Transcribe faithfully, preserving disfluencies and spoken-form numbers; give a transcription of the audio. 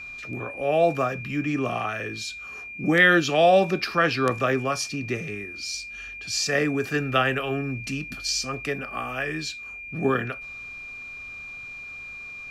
where all thy beauty lies? Where's all the treasure of thy lusty days? To say within thine own deep sunken eyes were an